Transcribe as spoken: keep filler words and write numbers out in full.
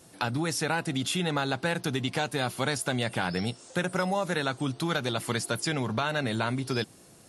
a due serate di cinema all'aperto dedicate a Forestami Academy per promuovere la cultura della forestazione urbana nell'ambito del